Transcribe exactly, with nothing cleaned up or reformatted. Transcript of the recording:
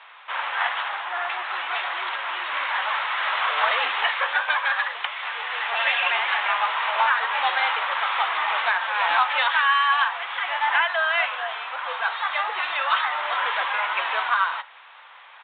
โอ้ยพ่อแม่ติดตัวซัพพอร์ตโอกาสขอบคุณค่ะได้เลยก็คือแบบยังไม่ถึงอยู่ว่าก็คือแบบเก็บเสื้อผ้า